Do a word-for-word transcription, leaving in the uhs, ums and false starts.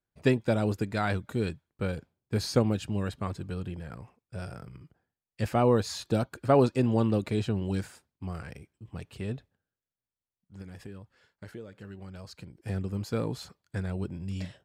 think that I was the guy who could, but there's so much more responsibility now. Um, if I were stuck, if I was in one location with my my kid, then I feel I feel like everyone else can handle themselves, and I wouldn't need